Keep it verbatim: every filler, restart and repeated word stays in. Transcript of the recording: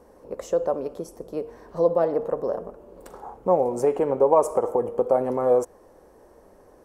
якщо там якісь такі глобальні проблеми. Ну, з якими до вас приходять питаннями?